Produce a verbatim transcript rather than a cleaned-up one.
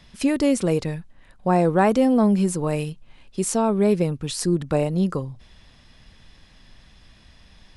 A few days later, while riding along his way, he saw a raven pursued by an eagle.